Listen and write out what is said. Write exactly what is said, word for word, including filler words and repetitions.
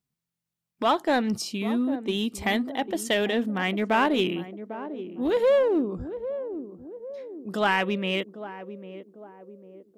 Welcome to Welcome the tenth to episode the of Mind Your Body. Mind Your Body. Woohoo! Woohoo! Glad we made it. Glad we made it. Glad we made it.